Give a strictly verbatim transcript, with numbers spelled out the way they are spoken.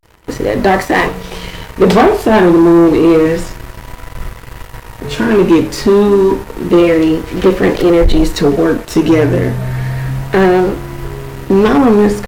Let's see that dark side. The bright side of the moon is trying to get two very different energies to work together. Um, not on this